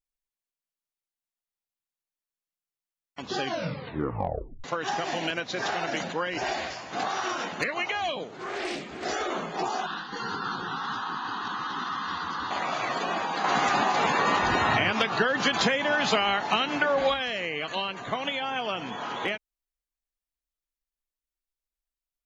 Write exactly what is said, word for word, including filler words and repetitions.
First couple minutes, it's going to be great. Here we go. And the Gurgitators are underway on Coney Island.